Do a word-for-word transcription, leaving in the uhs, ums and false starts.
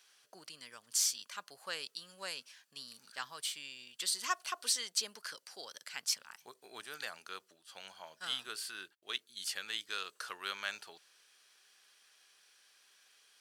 固定的容器，它不会因为你然后去，就是它它不是坚不可破的，看起来。我我觉得两个补充哈，第一个是我以前的一个 career mentor。